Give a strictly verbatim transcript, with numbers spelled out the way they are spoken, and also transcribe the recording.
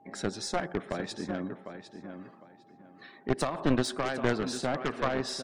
as a sacrifice to him. It's often described as a sacrifice